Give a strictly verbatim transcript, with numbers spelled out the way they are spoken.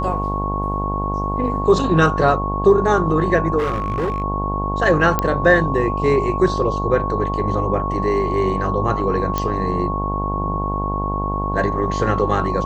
E così un'altra, tornando, ricapitolando, sai un'altra band che, e questo l'ho scoperto perché mi sono partite in automatico le canzoni, la riproduzione automatica